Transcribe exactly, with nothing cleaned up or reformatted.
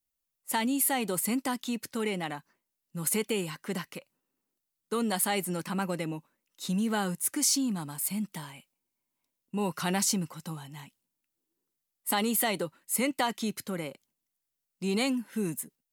サニーサイドセンターキープトレーなら乗せて焼くだけ。どんなサイズの卵でも君は美しいままセンターへ。もう悲しむことはない。サニーサイドセンターキープトレー。リネンフーズ。